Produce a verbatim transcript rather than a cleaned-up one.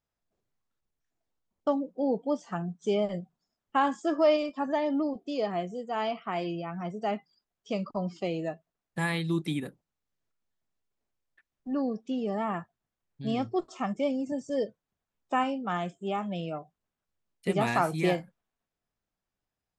动物不常见，它是会它是在陆地的，还是在海洋，还是在天空飞的？在陆地的。陆地的啦。你的嗯，不常见的意思是在马来西亚没有，比较在马来西亚少见。